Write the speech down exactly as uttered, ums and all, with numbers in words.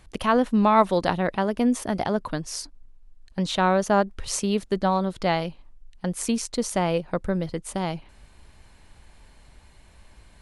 The Caliph marvelled at her elegance and eloquence, and Shahrazad perceived the dawn of day, and ceased to say her permitted say.